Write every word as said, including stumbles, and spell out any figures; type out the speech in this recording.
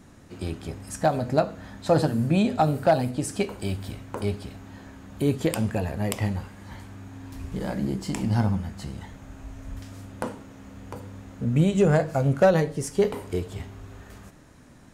ए के। इसका मतलब सॉरी सॉरी बी अंकल है किसके, ए के, ए के, ए के अंकल है, राइट है ना यार, ये चीज़ इधर होना चाहिए। बी जो है अंकल है किसके, ए के।